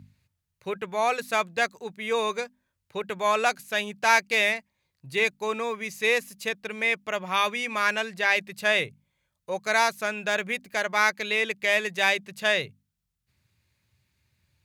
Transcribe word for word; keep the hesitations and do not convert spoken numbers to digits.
Football शब्दक उपयोग फुटबॉलक संहिताकेँ, जे कोनो विशेष क्षेत्रमे प्रभावी मानल जाइत छै, ओकरा सन्दर्भित करबाक लेल कयल जाइत छै।